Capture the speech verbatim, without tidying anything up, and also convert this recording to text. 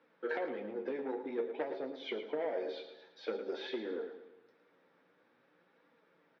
"Coming, they will be a pleasant surprise," said the seer.